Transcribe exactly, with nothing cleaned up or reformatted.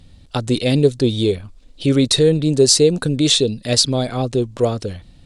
At the end of the year, he returned in the same condition as my other brother.